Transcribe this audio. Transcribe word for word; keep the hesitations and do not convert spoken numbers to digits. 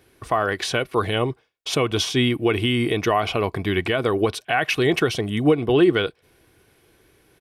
fire except for him. So to see what he and Draisaitl can do together, what's actually interesting, you wouldn't believe it,